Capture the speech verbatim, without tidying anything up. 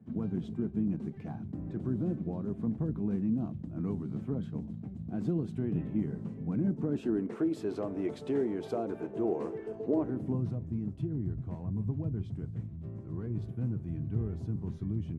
weather stripping at the cap to prevent water from percolating up and over the threshold. As illustrated here, when air pressure increases on the exterior side of the door, water flows up the interior column of the weather stripping. The raised fin of the Endura Simple Solution